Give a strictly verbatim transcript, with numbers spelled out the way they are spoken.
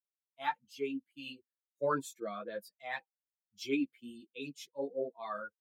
at J P Hoornstra. That's at J P H O O R